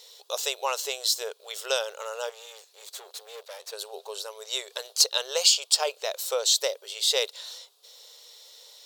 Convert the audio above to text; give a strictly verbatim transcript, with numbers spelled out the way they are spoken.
I think one of the things that we've learned, and I know you, you've talked to me about in terms of what God's done with you, and t- unless you take that first step, as you said,